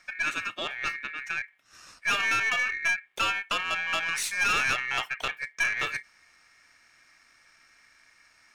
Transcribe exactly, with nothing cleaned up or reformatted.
Adalah satu orang dengan jelek. Kalau melihat tonton manusia yang melakukan itu